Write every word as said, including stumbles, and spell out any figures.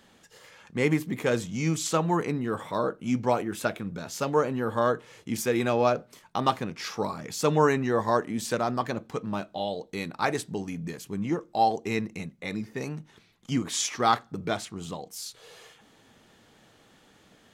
Maybe it's because you, somewhere in your heart, you brought your second best. Somewhere in your heart, you said, you know what? I'm not going to try. Somewhere in your heart, you said, I'm not going to put my all in. I just believe this. When you're all in in anything, you extract the best results.